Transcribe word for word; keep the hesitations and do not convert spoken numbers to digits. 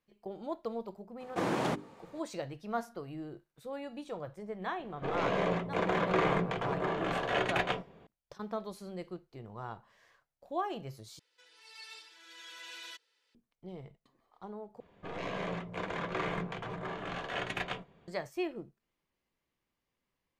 こうもっともっと国民のために奉仕ができますというそういうビジョンが全然ないままなんか淡々と進んでいくっていうのが怖いですしねえあのじゃあ政府